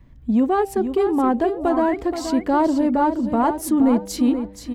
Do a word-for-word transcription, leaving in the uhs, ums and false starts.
युवा सबके मादक पदार्थक शिकार होयबाक बात सुनैत छी